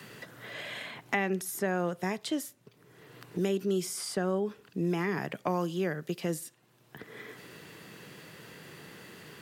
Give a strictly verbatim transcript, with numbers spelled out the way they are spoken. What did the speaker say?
And so that just made me so mad all year because